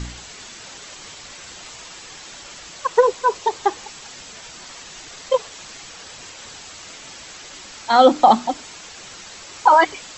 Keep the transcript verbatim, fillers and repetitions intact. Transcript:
เอาเหรอทำไม